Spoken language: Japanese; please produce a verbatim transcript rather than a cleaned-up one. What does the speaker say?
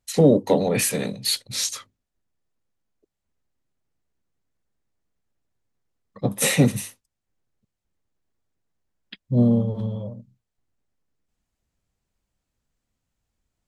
そうかもですね、もしかしたら。勝手に。うーん。